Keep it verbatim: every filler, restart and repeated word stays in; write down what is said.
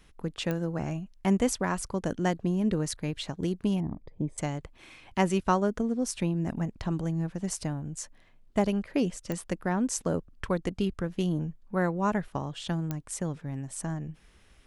would show the way, and this rascal that led me into a scrape shall lead me out, he said, as he followed the little stream that went tumbling over the stones, that increased as the ground sloped toward the deep ravine, where a waterfall shone like silver in the sun.